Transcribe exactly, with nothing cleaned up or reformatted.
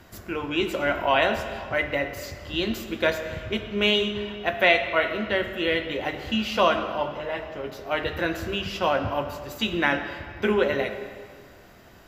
fluids or oils or dead skins, because it may affect or interfere the adhesion of electrodes or the transmission of the signal through electrodes.